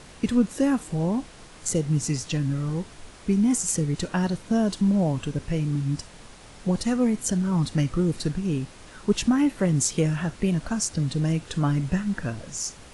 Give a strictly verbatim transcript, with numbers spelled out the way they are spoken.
It would therefore, said Missus General, be necessary to add a third more to the payment, whatever its amount may prove to be, which my friends here have been accustomed to make to my bankers.